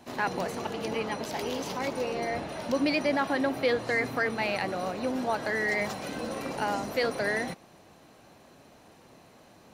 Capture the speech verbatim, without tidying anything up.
Tapos, nakabigyan rin ako sa Ace Hardware. Bumili din ako ng filter for my, ano, yung water uh, filter.